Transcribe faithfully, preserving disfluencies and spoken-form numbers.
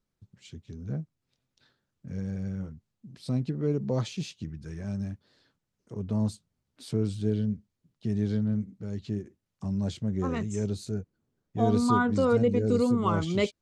bu şekilde. Ee, Sanki böyle bahşiş gibi de, yani o dans sözlerin gelirinin belki anlaşma gereği Evet. yarısı yarısı Onlarda bizden öyle bir yarısı durum var. bahşiş.